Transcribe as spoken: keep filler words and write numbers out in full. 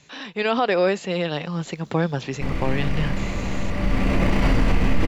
You know how they always say like, oh, Singaporean must be Singaporean, yeah.